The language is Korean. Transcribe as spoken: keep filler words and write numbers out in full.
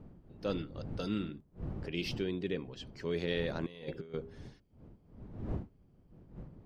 어떤 어떤 그리스도인들의 모습, 교회 안에 그